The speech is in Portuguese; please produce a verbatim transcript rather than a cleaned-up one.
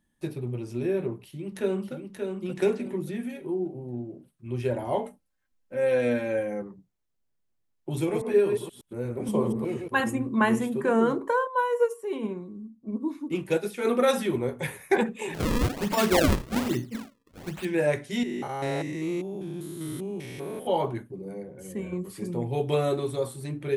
do brasileiro que encanta, encanta, encanta inclusive, o, o, no geral, é, os europeus, né? Não só os europeus. Mas, mas encanta, mas assim... Encanta se estiver no Brasil, né? Se tiver aqui, aí é homofóbico, né? Sim, Vocês sim. estão roubando os nossos empregos.